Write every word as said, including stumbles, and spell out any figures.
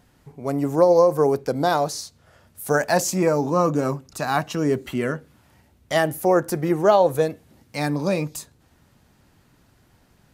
When you roll over with the mouse, for S E O logo to actually appear and for it to be relevant and linked